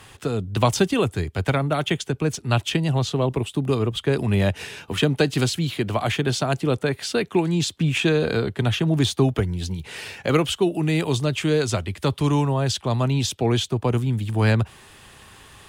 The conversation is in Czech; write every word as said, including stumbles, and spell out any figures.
dvaceti lety Petr Randáček z Teplic nadšeně hlasoval pro vstup do Evropské unie. Ovšem teď ve svých šedesáti dvou letech se kloní spíše k našemu vystoupení z ní. Evropskou unii označuje za diktaturu, no a je zklamaný s polistopadovým vývojem.